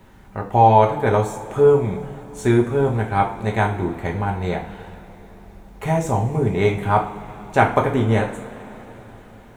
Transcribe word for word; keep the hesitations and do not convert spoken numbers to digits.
พอถ้าเกิดเราเพิ่มซื้อเพิ่มนะครับในการดูดไขมันเนี่ยแค่ สองหมื่น เองครับจากปกติเนี่ย